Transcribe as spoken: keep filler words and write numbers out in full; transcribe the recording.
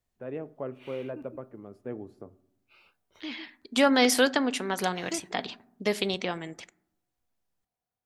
Daria, ¿cuál fue la etapa que más te gustó? Yo me disfruté mucho más la universitaria, definitivamente.